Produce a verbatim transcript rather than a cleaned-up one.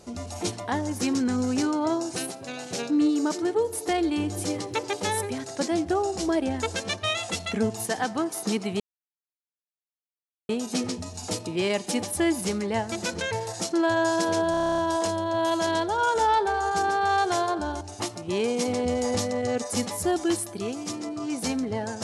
А земную ось мимо плывут столетия, спят подо льдом моря, трутся обось медведи. Вертится земля. Ла-ла-ла-ла-ла-ла. Вертится быстрее земля.